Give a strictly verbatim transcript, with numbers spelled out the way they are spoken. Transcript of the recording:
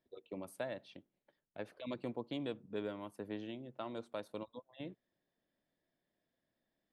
aqui umas sete. Aí ficamos aqui um pouquinho, be- bebemos uma cervejinha e tal. Meus pais foram dormir.